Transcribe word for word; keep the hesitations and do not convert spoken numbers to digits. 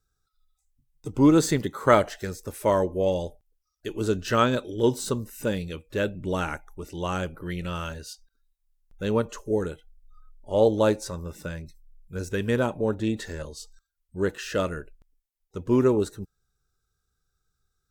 The Buddha seemed to crouch against the far wall. It was a giant, loathsome thing of dead black with live green eyes. They went toward it, all lights on the thing, and as they made out more details, Rick shuddered. The Buddha was completely